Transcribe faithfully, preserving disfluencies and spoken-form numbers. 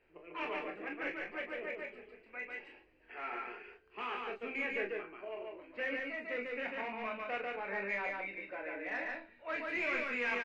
हाँ तो सुनिए जजमान, जैसे जैसे हम मंत्र पढ़ने आदि करेंगे वैसे वैसे